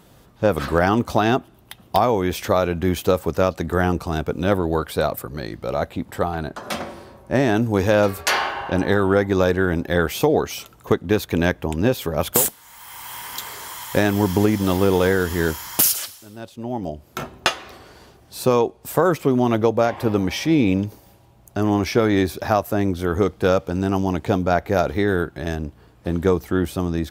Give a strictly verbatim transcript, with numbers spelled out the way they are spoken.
have a ground clamp. I always try to do stuff without the ground clamp. It never works out for me, but I keep trying it. And we have an air regulator and air source. Quick disconnect on this rascal. And we're bleeding a little air here, and that's normal. So first we want to go back to the machine. I want to show you how things are hooked up, and then I want to come back out here and, and go through some of these